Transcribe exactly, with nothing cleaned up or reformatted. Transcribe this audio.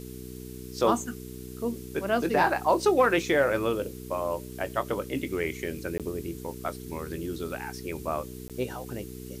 So awesome. Cool. What else? With that, I also wanted to share a little bit of, uh, I talked about integrations and the ability for customers and users asking about, hey, how can I get